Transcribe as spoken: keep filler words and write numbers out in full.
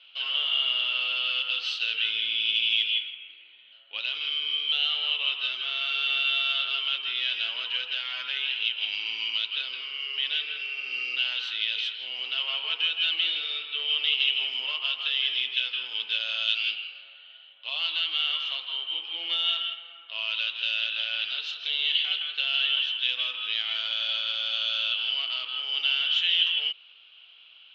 السبيل ولما ورد ماء مدين وجد عليه أمة من الناس يسقون ووجد من دونهم امرأتين تذودان قال ما خطبكما قالتا لا نسقي حتى يصدر الرعاء وأبونا شيخ